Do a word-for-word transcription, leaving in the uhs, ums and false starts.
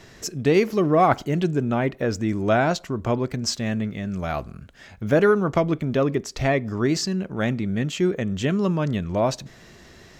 Dave LaRocque ended the night as the last Republican standing in Loudoun. Veteran Republican delegates Tag Grayson, Randy Minshew, and Jim LaMunyon lost.